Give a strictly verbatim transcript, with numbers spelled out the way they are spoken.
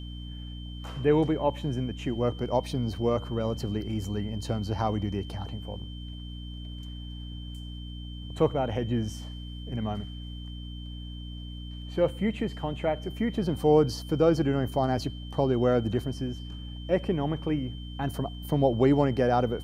There will be options in the Qt work, but options work relatively easily in terms of how we do the accounting for them. We'll talk about hedges in a moment. So a futures contract, futures and forwards, for those that are doing finance, you're probably aware of the differences. Economically, and from, from what we want to get out of it